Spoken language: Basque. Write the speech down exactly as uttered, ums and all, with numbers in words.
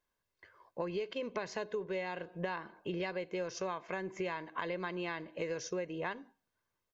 Horiekin pasatu behar da hilabete osoa Frantzian, Alemanian edo Suedian?